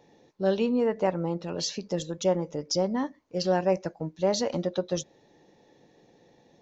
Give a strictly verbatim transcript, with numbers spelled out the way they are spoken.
La línia de terme entre les fites dotzena i tretzena és la recta compresa entre totes dues.